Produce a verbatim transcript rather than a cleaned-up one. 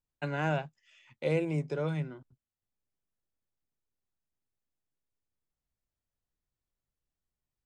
nada. El nitrógeno.